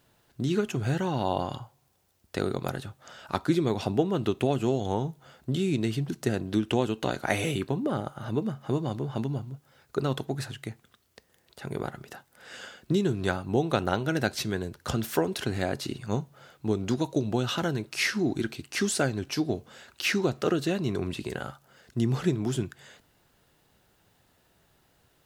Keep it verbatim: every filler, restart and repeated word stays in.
니가 좀 해라. 대우가 말하죠. 아끼지 말고 한 번만 더 도와줘. 어? 니 내 힘들 때 늘 도와줬다. 아이가 에이 이번만 한 번만 한 번만 한 번만 한 번만 한 번. 끝나고 떡볶이 사줄게. 장교 말합니다. 니는 야 뭔가 난간에 닥치면은 컨프런트를 해야지. 어? 뭐 누가 꼭 뭘 하라는 큐 이렇게 큐 사인을 주고 큐가 떨어져야 니는 움직이나. 니 머리는 무슨